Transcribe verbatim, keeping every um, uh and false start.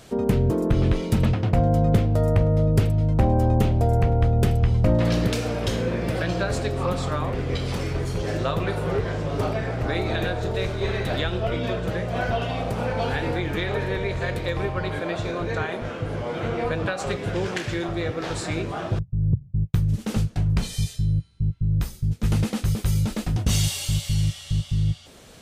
Fantastic first round, lovely food, very energetic young people today, and we really really had everybody finishing on time. Fantastic food which you will be able to see.